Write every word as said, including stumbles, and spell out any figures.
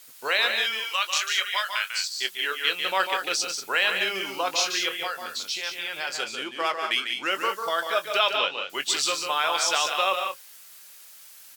Brand new luxury apartments. If you're in the market, listen. Brand new luxury apartments. Champion has a new property, River Park of Dublin, which is a mile south of